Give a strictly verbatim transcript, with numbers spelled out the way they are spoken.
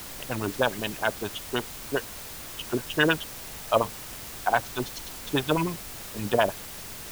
and resentment at the scripture, scriptures of asceticism and death.